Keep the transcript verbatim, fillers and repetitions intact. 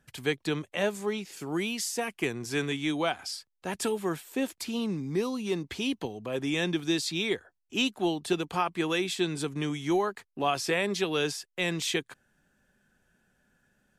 victim every three seconds in the U S That's over fifteen million people by the end of this year, equal to the populations of New York, Los Angeles, and Chicago.